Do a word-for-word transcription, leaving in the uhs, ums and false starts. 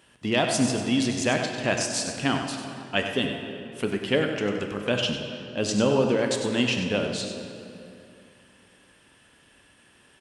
The absence of these exact tests accounts, I think, for the character of the profession, as no other explanation does.